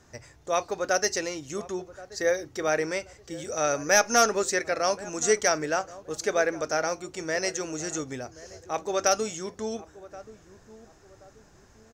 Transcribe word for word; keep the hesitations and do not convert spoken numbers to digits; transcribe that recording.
तो आपको बताते चलें यूट्यूब से के बारे में कि आ, मैं अपना अनुभव शेयर कर रहा हूं कि मुझे क्या मिला उसके बारे में बता रहा हूं, क्योंकि मैंने जो मुझे जो मिला आपको बता दूं यूट्यूब